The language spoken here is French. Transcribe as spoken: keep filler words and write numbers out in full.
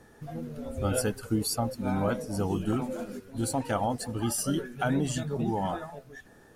vingt-sept rue Sainte-Benoîte, zéro deux, deux cent quarante Brissy-Hamégicourt